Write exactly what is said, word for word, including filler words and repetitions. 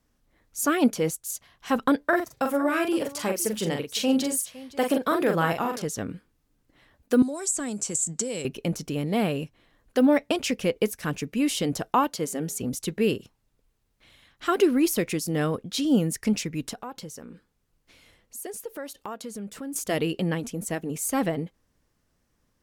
Scientists have unearthed a variety of types of genetic changes that can underlie autism. The more scientists dig into D N A, the more intricate its contribution to autism seems to be. How do researchers know genes contribute to autism? Since the first autism twin study in nineteen seventy-seven,